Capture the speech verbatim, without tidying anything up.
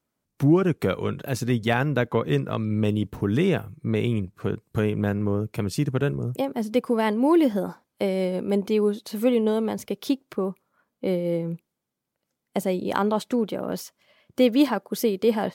burde gøre ondt. Altså det er hjernen, der går ind og manipulerer med en på, på en eller anden måde. Kan man sige det på den måde? Jamen, altså det kunne være en mulighed, øh, men det er jo selvfølgelig noget, man skal kigge på, øh, altså i andre studier også. Det vi har kunne se, det har